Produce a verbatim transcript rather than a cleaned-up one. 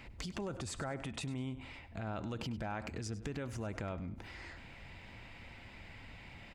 People have described it to me, uh, looking back, as a bit of like um,